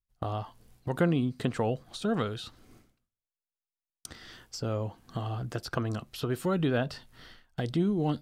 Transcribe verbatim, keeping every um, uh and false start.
uh, we're going to need control servos. So uh, that's coming up. So before I do that, I do want